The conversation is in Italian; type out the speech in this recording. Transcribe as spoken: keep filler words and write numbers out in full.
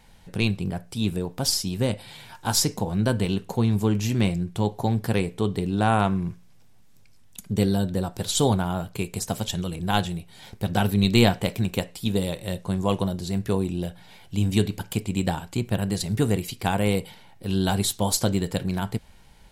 printing attive o passive a seconda del coinvolgimento concreto della, della, della persona che, che sta facendo le indagini. Per darvi un'idea, tecniche attive eh, coinvolgono ad esempio il, l'invio di pacchetti di dati per ad esempio verificare la risposta di determinate